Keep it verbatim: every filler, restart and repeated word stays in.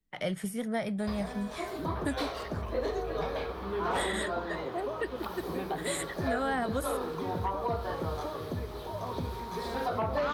الفسيخ ده ايه الدنيا فيه؟ اللي هو بص،